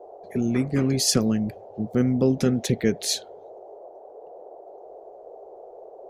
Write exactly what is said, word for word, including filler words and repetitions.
illegally selling Wimbledon tickets.